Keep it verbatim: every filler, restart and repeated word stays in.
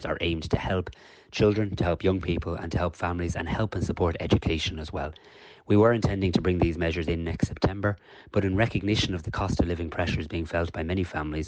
are aimed to help children, to help young people and to help families and help and support education as well. We were intending to bring these measures in next September, but in recognition of the cost of living pressures being felt by many families,